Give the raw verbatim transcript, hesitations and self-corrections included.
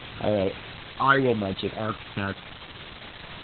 Alright, I will mention Architect.